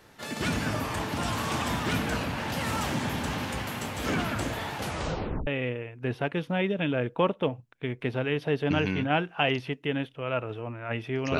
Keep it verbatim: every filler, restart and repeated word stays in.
Eh, de Zack Snyder, en la del corto, que, que sale esa escena al Ujú. final, ahí sí tienes toda la razón. Ahí sí uno